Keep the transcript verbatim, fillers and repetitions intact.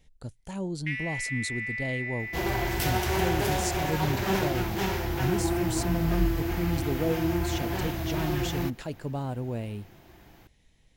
a thousand blossoms with the day woke, and thousands scattered into clay. And this for summer month that brings the rose shall take Jamshid and Kaikobad away.